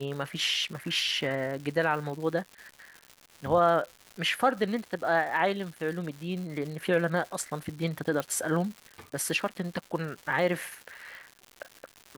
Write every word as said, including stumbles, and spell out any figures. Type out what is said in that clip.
مفيش مفيش جدال على الموضوع ده، ان هو مش فرض ان انت تبقى عالم في علوم الدين، لان في علماء اصلا في الدين انت تقدر تسالهم، بس شرط ان انت تكون عارف